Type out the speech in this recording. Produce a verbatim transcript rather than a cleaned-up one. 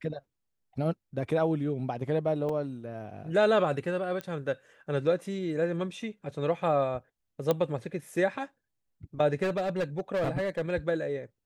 كده احنا قلنا- ده كده اول يوم، بعد كده بقى اللي هو ال... لا لا، بعد كده بقى يا باشا، انا ده انا دلوقتي لازم امشي عشان اروح أ- اظبط مع شركه السياحه. بعد كده بقى اقابلك بكره ولا طب حاجه، اكملك باقي الايام.